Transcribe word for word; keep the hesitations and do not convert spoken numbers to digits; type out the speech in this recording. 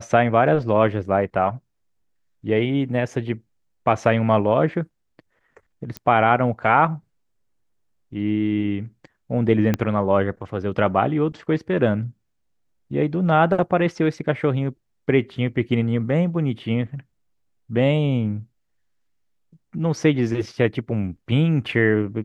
passar em várias lojas lá e tal. E aí, nessa de passar em uma loja, eles pararam o carro e um deles entrou na loja para fazer o trabalho e o outro ficou esperando. E aí, do nada, apareceu esse cachorrinho pretinho, pequenininho, bem bonitinho, cara. Bem, não sei dizer se é tipo um pincher,